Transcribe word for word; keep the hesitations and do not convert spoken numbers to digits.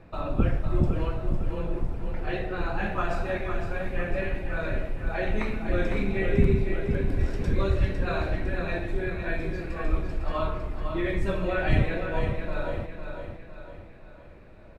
Giving some more ideas about